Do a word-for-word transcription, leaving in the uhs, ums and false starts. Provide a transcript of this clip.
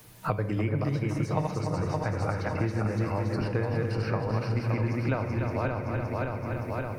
Aber gelegentlich ist es auch so, eine solche These in den Raum zu stellen und zu schauen, wie viele sie glauben.